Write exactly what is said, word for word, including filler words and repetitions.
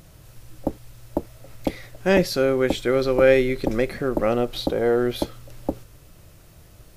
I so wish there was a way you could make her run upstairs.